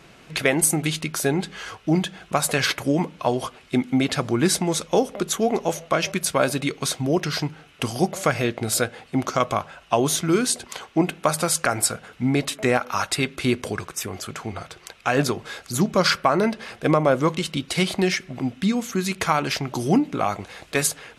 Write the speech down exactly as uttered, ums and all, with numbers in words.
Frequenzen wichtig sind und was der Strom auch im Metabolismus, auch bezogen auf beispielsweise die osmotischen Druckverhältnisse im Körper auslöst und was das Ganze mit der A T P-Produktion zu tun hat. Also super spannend, wenn man mal wirklich die technisch und biophysikalischen Grundlagen des